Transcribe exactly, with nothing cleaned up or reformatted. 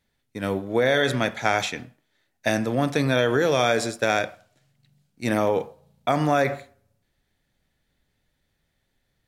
You know, where is my passion? And the one thing that I realize is that, you know, I'm like,